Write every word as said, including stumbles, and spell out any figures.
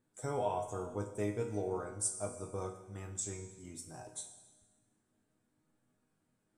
Co-author with David Lawrence of the book Managing Usenet.